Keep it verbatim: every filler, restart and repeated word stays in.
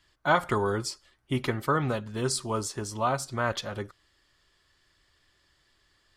Afterwards, he confirmed that this was his last match at a